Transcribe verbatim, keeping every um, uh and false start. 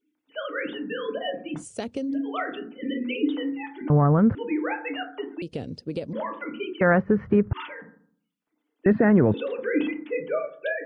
Celebration billed as the second largest in the nation. New Orleans will be wrapping up this weekend. We get more from K K R S's Steve Potter. This annual celebration kicked off